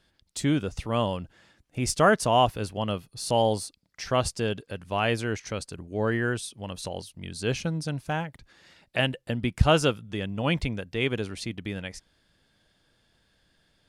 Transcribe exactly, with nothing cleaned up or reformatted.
to the throne. He starts off as one of Saul's trusted advisors, trusted warriors, one of Saul's musicians, in fact. And and because of the anointing that David has received to be the next